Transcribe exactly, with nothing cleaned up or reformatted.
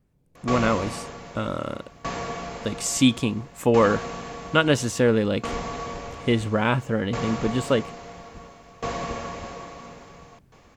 when I was uh, like seeking for, not necessarily like his wrath or anything, but just like